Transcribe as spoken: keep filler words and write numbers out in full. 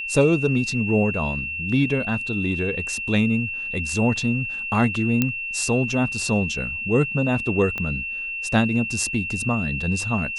So the meeting roared on, leader after leader explaining, exhorting, arguing, soldier after soldier, workman after workman, standing up to speak his mind and his heart.